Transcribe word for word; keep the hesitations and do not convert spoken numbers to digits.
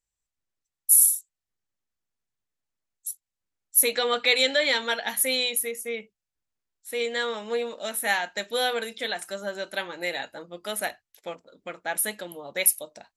Sí, como queriendo llamar, así, sí, sí. Sí, no, muy, o sea, te pudo haber dicho las cosas de otra manera, tampoco, o sea, por, portarse como déspota.